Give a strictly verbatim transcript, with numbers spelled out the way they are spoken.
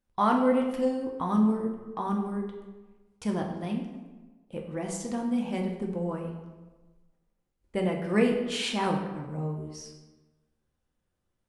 Onward it flew, onward, onward, till at length it rested on the head of the boy. Then a great shout arose.